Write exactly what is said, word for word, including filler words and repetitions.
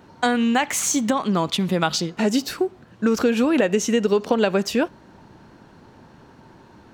Un accident ? Non, tu me fais marcher. Pas du tout. L'autre jour, il a décidé de reprendre la voiture.